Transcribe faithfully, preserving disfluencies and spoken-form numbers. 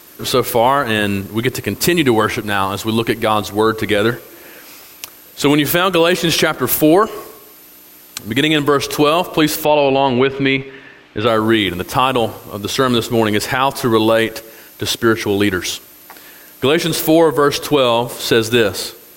so far, and we get to continue to worship now as we look at God's Word together. So when you found Galatians chapter four, beginning in verse twelve, please follow along with me as I read. And the title of the sermon this morning is How to Relate to Spiritual Leaders. Galatians four verse twelve says this: